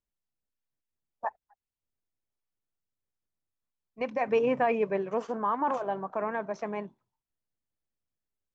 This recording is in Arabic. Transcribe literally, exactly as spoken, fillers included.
نبدأ بإيه طيب، الرز المعمر ولا المكرونة البشاميل؟